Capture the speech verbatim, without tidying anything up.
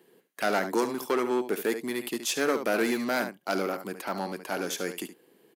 تلنگر میخوره و به فکر میره که چرا برای من علیرغم تمام تلاشایی که